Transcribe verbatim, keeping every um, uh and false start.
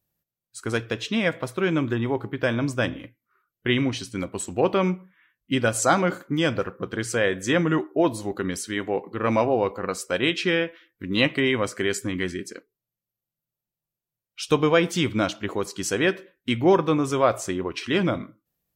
Сказать точнее, в построенном для него капитальном здании, преимущественно по субботам, и до самых недр потрясает землю отзвуками своего громового красноречия в некой воскресной газете. Чтобы войти в наш приходский совет и гордо называться его членом,